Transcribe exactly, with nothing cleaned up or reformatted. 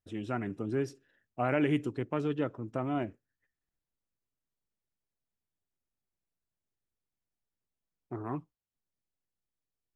relación sana. Entonces, a ver, Alejito, ¿qué pasó ya? Contame a ver. Ajá.